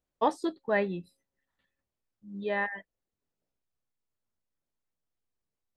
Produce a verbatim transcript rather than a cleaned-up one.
متوسط كويس يعني.